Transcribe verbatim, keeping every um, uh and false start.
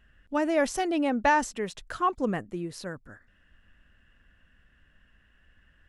Why, they are sending ambassadors to compliment the usurper.